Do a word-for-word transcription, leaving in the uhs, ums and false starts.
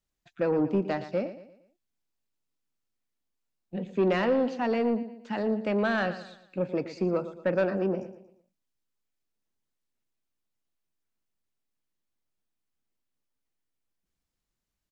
preguntitas, ¿eh? Al final salen, salen temas reflexivos. Perdona, dime.